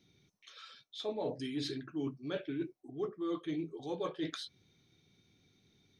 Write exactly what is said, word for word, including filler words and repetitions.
Some of these include metal, woodworking, robotics,